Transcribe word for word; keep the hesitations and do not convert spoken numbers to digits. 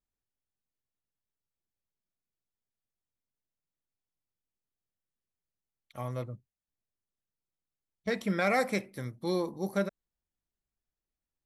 Anladım. Peki merak ettim. Bu bu kadar